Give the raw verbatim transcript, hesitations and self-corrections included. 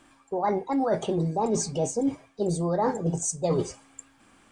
Uɣalen am wakken llan iseggasen imezwura deg tesdawit.